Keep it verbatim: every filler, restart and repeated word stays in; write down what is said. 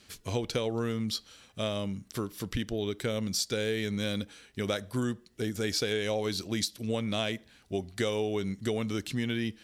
hotel rooms um, for, for people to come and stay. And then, you know, that group, they, they say they always at least one night will go and go into the community